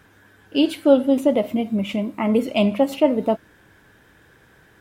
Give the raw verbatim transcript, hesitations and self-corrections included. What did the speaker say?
Each fulfills a definite mission and is entrusted with a